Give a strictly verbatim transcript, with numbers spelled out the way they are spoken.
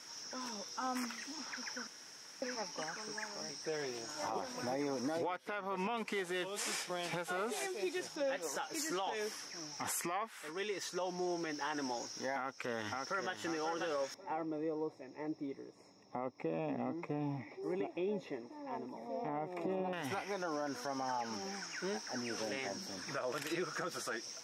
Oh, um... Right there he is. Oh, now you, now what type of monkey is it? He just flew. That's a sloth. A sloth? A really slow movement animal. Yeah, okay. okay. Pretty much in the order of armadillos and anteaters. Okay, okay. Really ancient animal. Okay. It's not gonna run from um anything. No, when the eagle comes, it's like